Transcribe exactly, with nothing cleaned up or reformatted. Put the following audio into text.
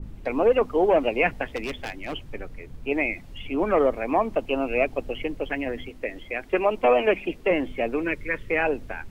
El modelo que hubo en realidad hasta hace diez años, pero que tiene, si uno lo remonta, tiene en realidad cuatrocientos años de existencia, se montaba en la existencia de una clase alta